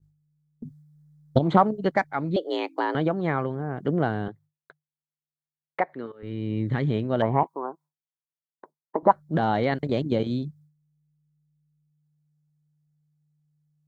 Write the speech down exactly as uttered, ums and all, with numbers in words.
Ổng sống với cái cách ổng viết nhạc là nó giống nhau luôn á, đúng là cách người thể hiện qua lời hát luôn á. Nó chất đời anh, nó giản dị.